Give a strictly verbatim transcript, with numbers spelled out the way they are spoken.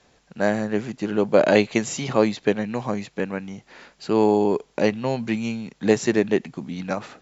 nine hundred fifty dollar but I can see how you spend I know how you spend money so I know bringing lesser than that could be enough